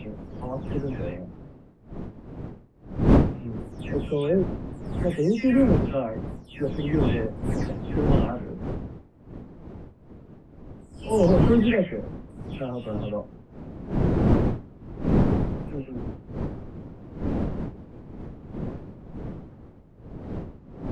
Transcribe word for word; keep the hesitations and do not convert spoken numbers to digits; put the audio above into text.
変わってるんだよ。うん。えっと、え、なんかエーティールームでさ、やってるようで、車がある？おお、そういう時だけ。なるほど、なるほど。うん。